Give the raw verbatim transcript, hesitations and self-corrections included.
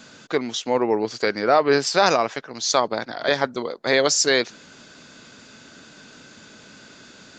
المسمار وبربطه تاني. لا بس سهل على فكرة، مش صعبة يعني، أي حد. هي بس